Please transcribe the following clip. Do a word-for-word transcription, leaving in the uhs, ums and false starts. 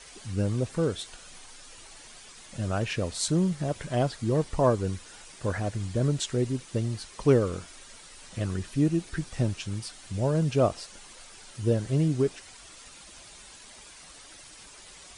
than the first. And I shall soon have to ask your pardon for having demonstrated things clearer, and refuted pretensions more unjust than any which